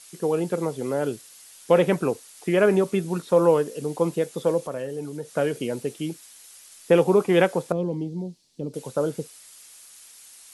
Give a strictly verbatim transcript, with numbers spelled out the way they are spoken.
que vuelo internacional. Por ejemplo, si hubiera venido Pitbull solo, en un concierto solo para él, en un estadio gigante aquí, te lo juro que hubiera costado lo mismo que lo que costaba el festival.